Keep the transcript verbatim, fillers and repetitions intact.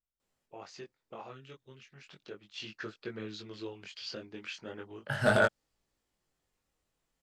Bahset daha önce konuşmuştuk ya, bir çiğ köfte mevzumuz olmuştu. Sen demiştin hani bu